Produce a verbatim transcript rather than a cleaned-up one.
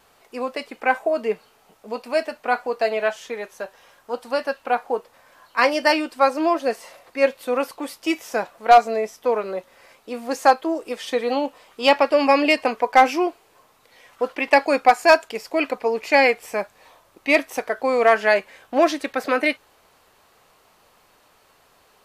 И вот эти проходы, вот в этот проход они расширятся, вот в этот проход, они дают возможность перцу раскуститься в разные стороны, и в высоту, и в ширину. И я потом вам летом покажу, вот при такой посадке, сколько получается перца, какой урожай. Можете посмотреть.